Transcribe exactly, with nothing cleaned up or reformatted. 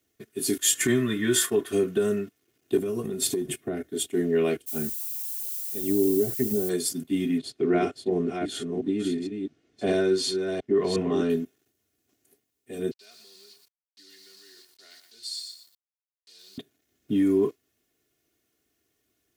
it's extremely useful to have done development stage practice during your lifetime. And you will recognize the deities, the wrathful and the peaceful deities, as uh, your own mind. And at that moment, you remember your practice, and you